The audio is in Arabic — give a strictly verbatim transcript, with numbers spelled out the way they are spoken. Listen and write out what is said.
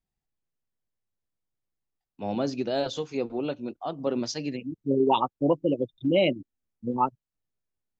ما هو مسجد ايا صوفيا بقول لك من اكبر المساجد هناك، هو على التراث العثماني. هو على-